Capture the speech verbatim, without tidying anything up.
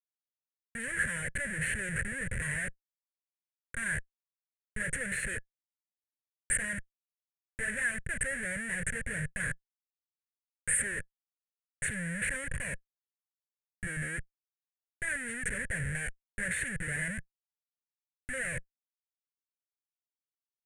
你好，这里是服务台。二，我就是。三，我要负责人来接电话。四，请您稍后。五，让您久等了，我是袁。六。